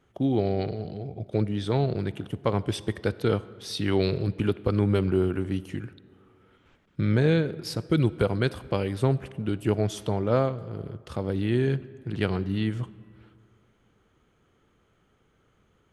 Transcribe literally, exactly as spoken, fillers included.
coup, en en conduisant, on est quelque part un peu spectateur si on on ne pilote pas nous-mêmes le le véhicule. Mais ça peut nous permettre, par exemple, de durant ce temps-là, heu, travailler, lire un livre.